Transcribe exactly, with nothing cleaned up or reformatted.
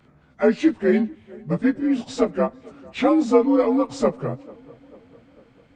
ئەرچی بکەین بە پێی پێویست قسە بکە چەند زەڕورە ئەوە قسە بکات